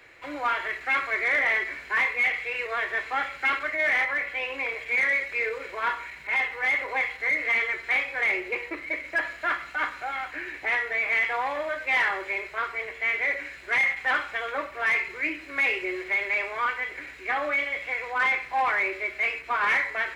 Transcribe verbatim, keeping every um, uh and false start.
Was a trumpeter, and I guess he was the first trumpeter ever seen in Syracuse, what had red whiskers and a peg leg. And they had all the gals in Pumpkin Center dressed up to look like Greek maidens, and they wanted Joe Innocent's wife Horry to take part, but